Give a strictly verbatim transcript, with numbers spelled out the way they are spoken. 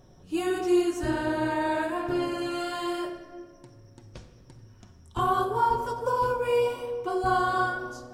You deserve it. All of the glory belongs